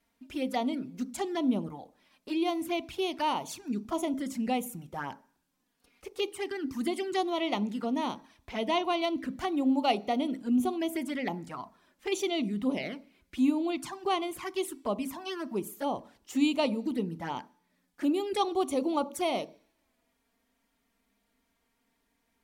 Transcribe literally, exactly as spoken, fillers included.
피해자는 육천만 명으로 일 년 새 피해가 십육 퍼센트 증가했습니다. 특히 최근 부재중 전화를 남기거나 배달 관련 급한 용무가 있다는 음성 메시지를 남겨 회신을 유도해 비용을 청구하는 사기 수법이 성행하고 있어 주의가 요구됩니다. 금융정보 제공업체